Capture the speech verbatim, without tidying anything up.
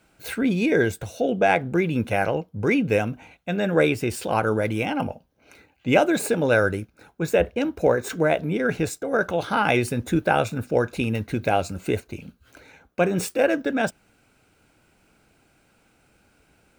three years to hold back breeding cattle, breed them, and then raise a slaughter-ready animal. The other similarity was that imports were at near historical highs in two thousand fourteen and two thousand fifteen. But instead of domestic